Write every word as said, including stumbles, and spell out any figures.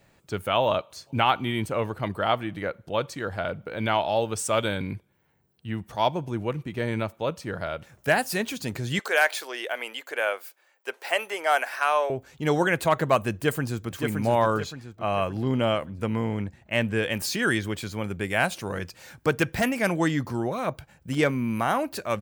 developed, not needing to overcome gravity to get blood to your head. And now all of a sudden, you probably wouldn't be getting enough blood to your head. That's interesting, because you could actually, I mean, you could have, depending on how, you know, we're going to talk about the differences between differences, Mars, differences between uh, Luna, the moon, and the and Ceres, which is one of the big asteroids. But depending on where you grew up, the amount of